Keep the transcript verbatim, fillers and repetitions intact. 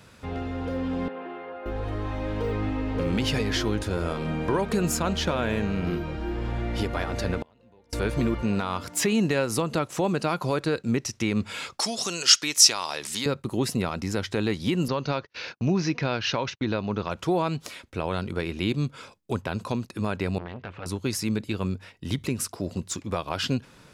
Michael Schulte, Broken Sunshine, hier bei Antenne Brandenburg. Zwölf Minuten nach zehn, der Sonntagvormittag, heute mit dem Kuchenspezial. Wir begrüßen ja an dieser Stelle jeden Sonntag Musiker, Schauspieler, Moderatoren, plaudern über ihr Leben und dann kommt immer der Moment, da versuche ich sie mit ihrem Lieblingskuchen zu überraschen.